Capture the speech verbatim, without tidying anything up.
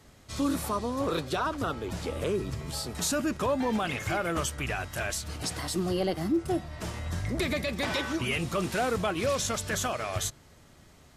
Por favor, llámame James. Sabe cómo manejar a los piratas. Estás muy elegante. Y encontrar valiosos tesoros.